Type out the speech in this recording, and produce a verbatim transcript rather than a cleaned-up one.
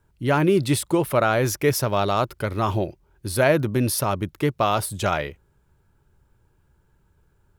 یعنی جس کو فرائض کے سوالات کرنا ہوں زید بن ثابت کے پاس جائے۔